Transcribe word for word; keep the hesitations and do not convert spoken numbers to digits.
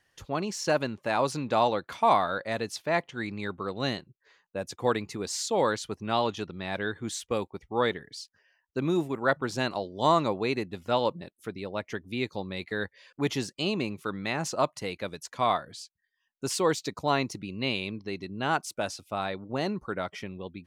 twenty-seven thousand dollars car at its factory near Berlin. That's according to a source with knowledge of the matter who spoke with Reuters. The move would represent a long-awaited development for the electric vehicle maker, which is aiming for mass uptake of its cars. The source declined to be named. They did not specify when production will be